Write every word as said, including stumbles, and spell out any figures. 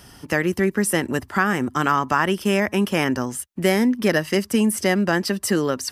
thirty-three percent with Prime on all body care and candles. Then get a fifteen-stem bunch of tulips